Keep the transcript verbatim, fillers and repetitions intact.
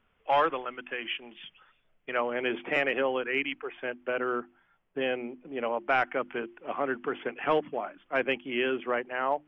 are the limitations, you know, and is Tannehill at eighty percent better than, you know, a backup at one hundred percent health-wise? I think he is right now.